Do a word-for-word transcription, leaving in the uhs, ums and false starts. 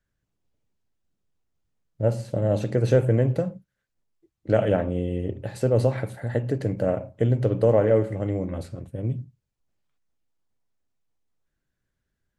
بس انا عشان كده شايف ان انت، لا يعني احسبها صح في حته انت ايه اللي انت بتدور عليه قوي في الهانيمون مثلا، فاهمني؟